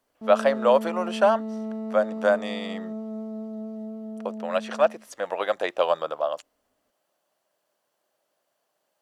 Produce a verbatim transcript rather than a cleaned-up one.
והחיים לא הובילו לשם, ואני, ואני... עוד פעם, אולי שכנעתי את עצמי, אבל רואה גם את היתרון בדבר הזה.